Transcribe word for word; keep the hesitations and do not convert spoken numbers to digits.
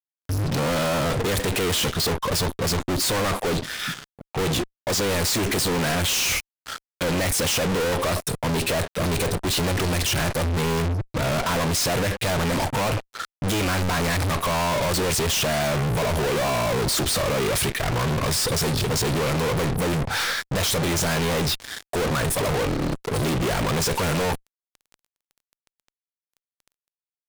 értékelések azok, azok, azok úgy szólnak, hogy, hogy az olyan szürkezónás, neccesebb dolgokat, amiket, amiket a Putyin nem tud megcsináltatni állami szervekkel, vagy nem akar, gyémántbányáknak a, az őrzése valahol a szubszaharai Afrikában, az, az, egy, az egy olyan dolog, vagy, vagy destabilizálni egy kormányt valahol Líbiában, ezek olyan dolgok,